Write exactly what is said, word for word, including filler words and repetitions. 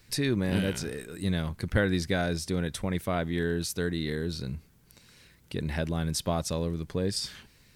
too, man. Yeah. That's, you know, compared to these guys doing it twenty-five years, thirty years, and getting headlining spots all over the place.